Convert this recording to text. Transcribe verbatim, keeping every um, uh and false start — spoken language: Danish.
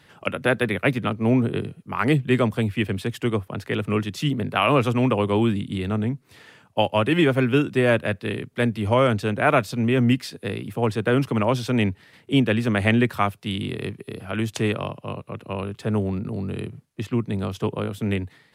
Og der, der, der er det rigtigt nok nogle, øh, mange ligger omkring fire fem seks stykker fra en skala fra nul til ti, men der er jo altså også nogen, der rykker ud i, i enderne, ikke? Og, og det vi i hvert fald ved, det er, at, at øh, blandt de højreorienterede, der er der sådan mere mix øh, i forhold til, at der ønsker man også sådan en, en der ligesom er handlekraftig, øh, har lyst til at, at, at, at tage nogle, nogle beslutninger og stå og sådan en